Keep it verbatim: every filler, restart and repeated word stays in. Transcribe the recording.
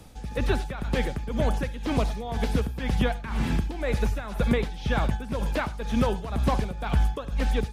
It just got bigger. It won't take you too much longer to figure out who made the sounds that made you shout. There's no doubt that you know what I'm talking about. But if you